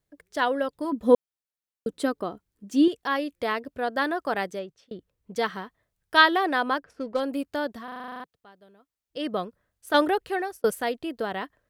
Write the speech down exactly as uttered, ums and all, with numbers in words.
ଚାଉଳକୁ ଭୋଜନ ସୂଚକ ଜି ଆଇ ଟ୍ୟାଗ୍ ପ୍ରଦାନ କରାଯାଇଛି, ଯାହା କାଲାନାମାକ୍ ସୁଗନ୍ଧିତ ଧାନ୍ୟ ଉତ୍ପାଦନ ଏବଂ ସଂରକ୍ଷଣ ସୋସାଇଟି ଦ୍ୱାରା